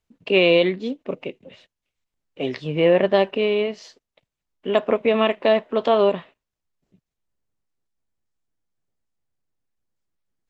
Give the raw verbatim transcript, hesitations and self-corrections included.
que L G, porque pues L G de verdad que es la propia marca explotadora.